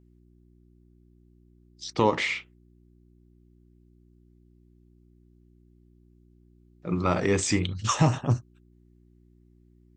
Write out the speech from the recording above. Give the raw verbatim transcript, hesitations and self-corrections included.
ستار. لا، ياسين.